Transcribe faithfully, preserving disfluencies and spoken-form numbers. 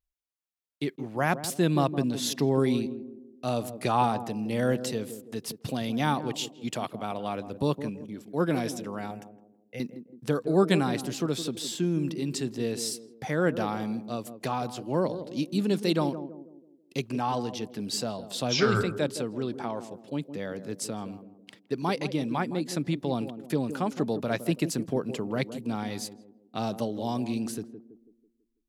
it wraps them up in the story of God, the narrative that's playing out, which you talk about a lot in the book, and you've organized it around. And they're organized, they're sort of subsumed into this paradigm of God's world, e- even if they don't acknowledge it themselves. So I sure. really think that's a really powerful point there. That's um, that might again might make some people un- feel uncomfortable, but I think it's important to recognize uh, the longings that